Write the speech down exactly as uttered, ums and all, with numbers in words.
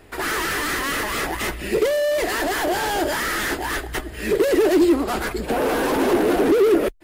哎呦妈呀！